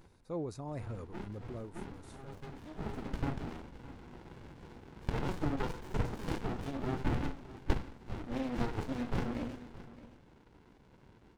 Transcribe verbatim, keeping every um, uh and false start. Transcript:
So was I, Herbert, when the blow first fell.